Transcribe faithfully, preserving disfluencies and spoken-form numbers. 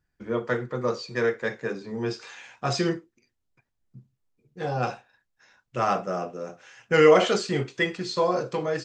Eu pego um pedacinho que era quequezinho, mas assim. Ah, dá, dá, dá. Não, eu acho assim, o que tem que só é tomar